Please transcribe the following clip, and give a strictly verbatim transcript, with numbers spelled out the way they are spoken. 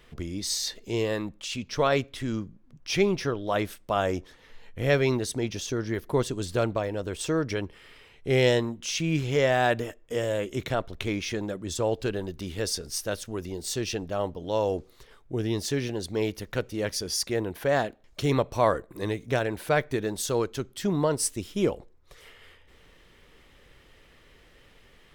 piece, and she tried to change her life by having this major surgery. Of course, it was done by another surgeon, and she had a, a complication that resulted in a dehiscence. That's where the incision down below, where the incision is made to cut the excess skin and fat, came apart, and it got infected, and so it took two months to heal.